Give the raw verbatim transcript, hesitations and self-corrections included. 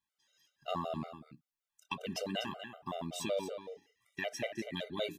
Um, up until now, um, so that's, that's it, my wife